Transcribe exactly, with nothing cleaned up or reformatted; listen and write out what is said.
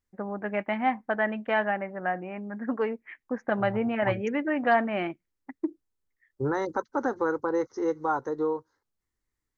तो वो तो कहते हैं पता नहीं क्या गाने चला दिए इनमें, तो कोई कुछ समझ ही नहीं आ रहा है, ये भी कोई गाने हैं? नहीं, पता पता है, पर पर एक एक बात है जो